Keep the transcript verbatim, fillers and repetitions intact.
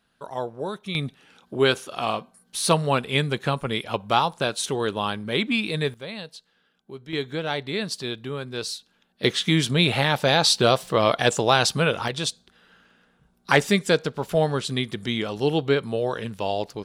are working with uh, someone in the company about that storyline, maybe in advance would be a good idea instead of doing this, excuse me, half-ass stuff uh, at the last minute. I just, I think that the performers need to be a little bit more involved with